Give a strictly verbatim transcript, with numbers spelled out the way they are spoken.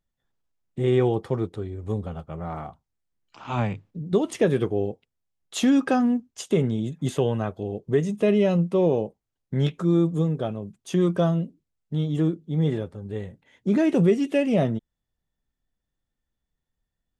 栄養を取るという文化だから、はい。どっちかというと、こう、中間地点にいそうな、こう、ベジタリアンと肉文化の中間にいるイメージだったんで、意外とベジタリアンに